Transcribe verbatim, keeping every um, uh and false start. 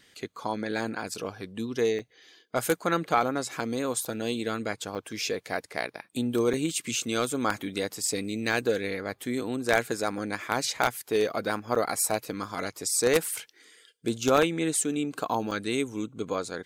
که کاملا از راه دوره و فکر کنم تا الان از همه استانهای ایران بچه ها توی شرکت کردن. این دوره هیچ پیش نیاز و محدودیت سنی نداره و توی اون ظرف زمان هشت هفته آدم ها رو از سطح مهارت صفر به جایی میرسونیم که آماده ورود به بازار